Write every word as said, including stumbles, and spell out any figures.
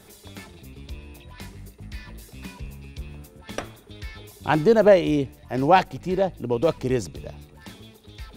عندنا بقى ايه انواع كتيره لموضوع الكريسبي ده.